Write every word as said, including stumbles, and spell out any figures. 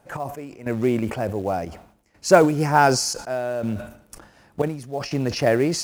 coffee in a really clever way. So he has, um, when he's washing the cherries,